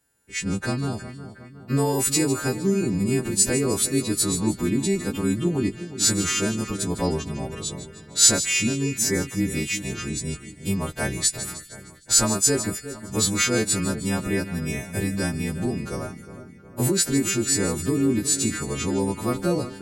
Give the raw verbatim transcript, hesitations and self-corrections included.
на канал. Но в те выходные мне предстояло встретиться с группой людей, которые думали совершенно противоположным образом, с общиной Церкви Вечной Жизни имморталистов. Сама церковь возвышается над неопрятными рядами бунгало, выстроившихся вдоль улиц тихого жилого квартала,